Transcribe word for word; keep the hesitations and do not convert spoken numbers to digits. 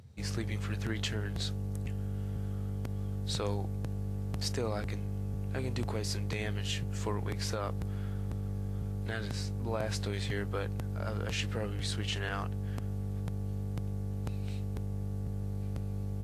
He's sleeping for three turns. So still I can I can do quite some damage before it wakes up. Not as Blastoise here, but I, I should probably be switching out.